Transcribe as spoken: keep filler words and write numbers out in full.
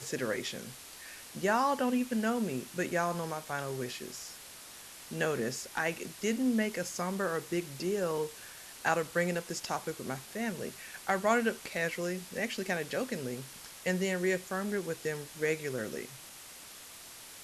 consideration. Y'all don't even know me, but y'all know my final wishes. Notice, I didn't make a somber or big deal out of bringing up this topic with my family. I brought it up casually, actually kind of jokingly, and then reaffirmed it with them regularly.